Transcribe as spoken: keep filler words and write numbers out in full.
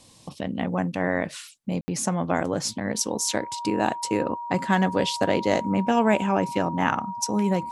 And I wonder if maybe some of our listeners will start to do that too. I kind of wish that I did. Maybe I'll write how I feel now. It's only like